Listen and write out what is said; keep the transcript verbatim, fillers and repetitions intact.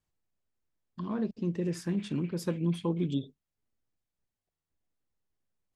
Olha que interessante, nunca sabe, não soube disso.